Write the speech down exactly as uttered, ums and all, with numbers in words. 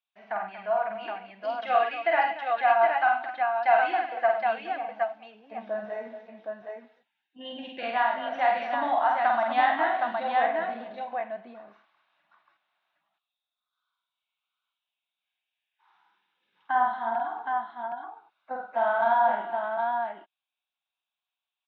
estaban yendo a dormir, y yo literal, yo ya, literal, ya, ya había empezado, ya había empezado mi día. Entonces, entonces, literal, o sea, es como hasta mañana, hasta mañana, y yo, buenos días. Ajá, ajá, total, total.